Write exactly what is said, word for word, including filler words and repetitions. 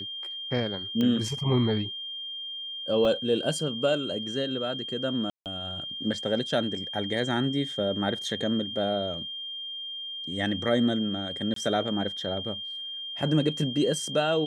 فعلا امم البريسيت المهمة دي. هو للاسف بقى الاجزاء اللي بعد كده ما ما اشتغلتش عند ال- على الجهاز عندي، فما عرفتش اكمل بقى. يعني برايمال ما كان نفسي العبها، ما عرفتش العبها لحد ما جبت البي اس بقى.